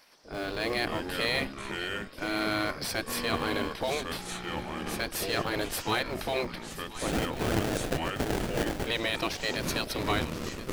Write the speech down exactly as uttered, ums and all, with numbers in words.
Äh, Länge, okay. Äh, setz hier einen Punkt. Setz hier einen zweiten Punkt. Und Millimeter steht jetzt hier zum Beispiel.